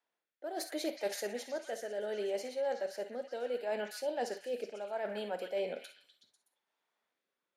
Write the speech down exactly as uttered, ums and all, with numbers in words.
pärast küsitakse, mis mõte sellel oli ja siis öeldakse, et mõte oligi ainult selles, et keegi pole varem niimoodi teinud.